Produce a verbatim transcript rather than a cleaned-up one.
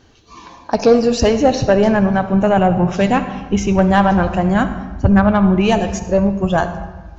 Aquells ocells es farien en una punta de l'Albufera i si guanyaven el canyar, s'anaven a morir a l'extrem oposat.